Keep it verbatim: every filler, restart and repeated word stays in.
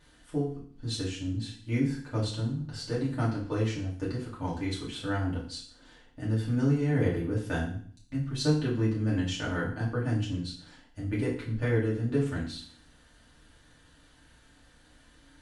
For positions, youth, custom, a steady contemplation of the difficulties which surround us, and a familiarity with them, imperceptibly diminish our apprehensions and beget comparative indifference.